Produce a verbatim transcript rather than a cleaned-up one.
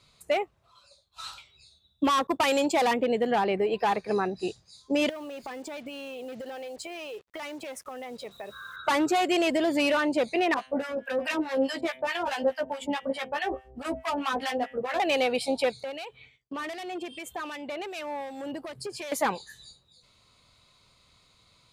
మాకు పైనుంచి ఎలాంటి నిధులు రాలేదు ఈ కార్యక్రమానికి. మీరు మీ పంచాయతీ నిధుల నుంచి క్లెయిమ్ చేసుకోండి అని చెప్పారు. పంచాయతీ నిధులు జీరో అని చెప్పి నేను అప్పుడు ప్రోగ్రామ్ ముందు చెప్పాను, వాళ్ళందరితో కూర్చున్నప్పుడు చెప్పాను, గ్రూప్ కాల్ మాట్లాడినప్పుడు కూడా నేను ఈ విషయం చెప్తేనే మండలం నుంచి ఇప్పిస్తామంటేనే మేము ముందుకు వచ్చి చేసాము.